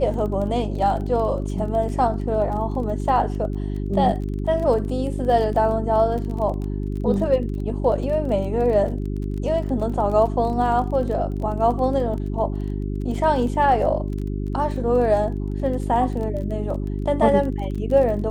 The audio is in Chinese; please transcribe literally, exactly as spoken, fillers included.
也和国内一样，就前门上车，然后后门下车。但、嗯、但是我第一次在这搭公交的时候，我特别迷惑，嗯、因为每一个人，因为可能早高峰啊或者晚高峰那种时候，一上一下有二十多个人甚至三十个人那种，但大家每一个人都